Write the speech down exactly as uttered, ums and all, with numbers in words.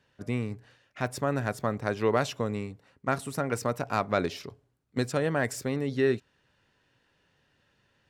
کردین حتما حتما تجربهش کنین، مخصوصا قسمت اولش رو. متای مکس پین یک